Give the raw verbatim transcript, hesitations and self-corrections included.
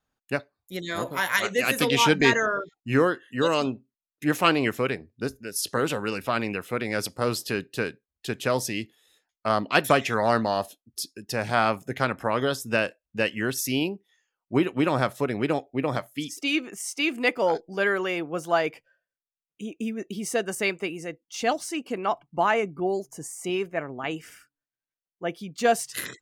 Yeah. You know, okay. I, I, this I is think a you lot should better. Be. You're, you're on, you're finding your footing. This, the Spurs are really finding their footing as opposed to, to, to Chelsea. Um, I'd bite your arm off t- to have the kind of progress that, that you're seeing. We we don't have footing. We don't we don't have feet. Steve Steve Nicol literally was like, he he he said the same thing. He said Chelsea cannot buy a goal to save their life. Like he just